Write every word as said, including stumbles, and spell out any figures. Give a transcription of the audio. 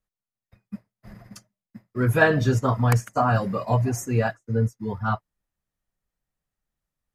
Revenge is not my style, but obviously accidents will happen.